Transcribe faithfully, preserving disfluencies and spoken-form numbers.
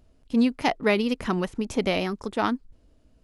Can you get ready to come with me today, Uncle John?